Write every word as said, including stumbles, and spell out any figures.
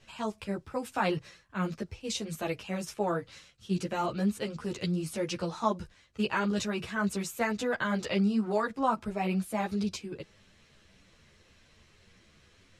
healthcare profile and the patients that it cares for. Key developments include a new surgical hub, the ambulatory cancer centre and a new ward block providing seventy-two